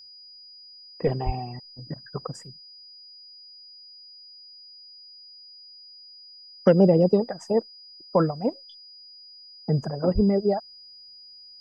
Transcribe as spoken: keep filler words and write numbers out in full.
Tiene, creo que sí. Pues mira, ella tiene que hacer por lo menos entre dos y media